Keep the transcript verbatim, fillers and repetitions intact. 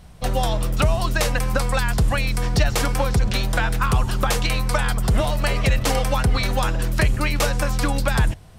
Wall throws in the flash freeze just to push a Geek Fam out, but Geek Fam won't make it into a one v one. Victory versus two bad.